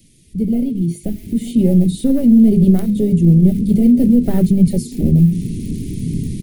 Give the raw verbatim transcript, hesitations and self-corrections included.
Della rivista uscirono solo i numeri di maggio e giugno di trentadue pagine ciascuno.